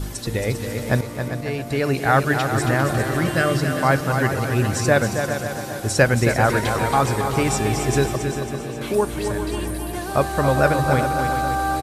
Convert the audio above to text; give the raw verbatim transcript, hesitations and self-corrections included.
today, and, and the daily average is now at three thousand five hundred eighty-seven. The seven-day average for positive cases is at four percent, up from eleven point